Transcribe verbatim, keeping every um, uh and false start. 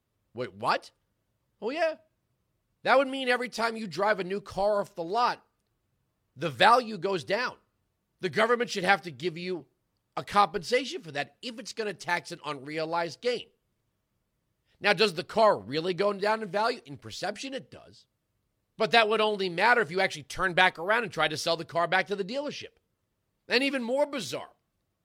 Wait, what? Oh, yeah. That would mean every time you drive a new car off the lot, the value goes down. The government should have to give you a compensation for that if it's going to tax an unrealized gain. Now, does the car really go down in value? In perception, it does. But that would only matter if you actually turn back around and try to sell the car back to the dealership. And even more bizarre,